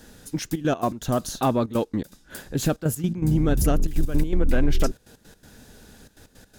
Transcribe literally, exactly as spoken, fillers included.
einen Spieleabend hat. Aber glaub mir, ich habe das Siegen niemals satt. Ich übernehme deine Stadt.